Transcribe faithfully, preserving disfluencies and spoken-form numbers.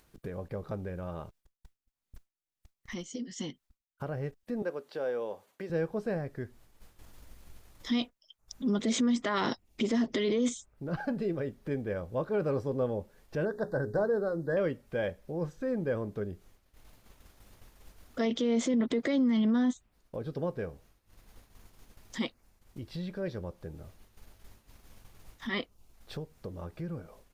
ってわけわかんねえな。はい、すいません。腹減ってんだこっちはよ。ピザよこせ早く。はい。お待たせしました。ピザハットリです。なんで今言ってんだよ。わかるだろそんなもん。じゃなかったら誰なんだよ一体。遅えんだよ本当に。お会計せんろっぴゃくえんになります。あ、ちょっと待てよ。はい。いちじかん以上待ってんだ。はい。ちょっと負けろよ。